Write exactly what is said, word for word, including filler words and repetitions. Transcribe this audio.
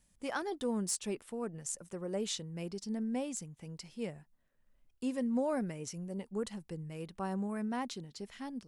The unadorned straightforwardness of the relation made it an amazing thing to hear, even more amazing than it would have been made by a more imaginative handler.